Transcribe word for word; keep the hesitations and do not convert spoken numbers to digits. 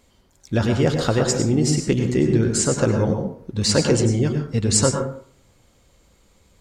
La rivière traverse les municipalités de Saint-Alban, de Saint-Casimir et de St.